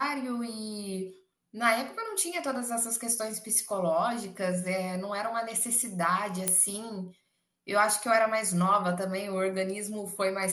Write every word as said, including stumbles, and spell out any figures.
e na época não tinha todas essas questões psicológicas, é, não era uma necessidade assim. Eu acho que eu era mais nova também, o organismo foi mais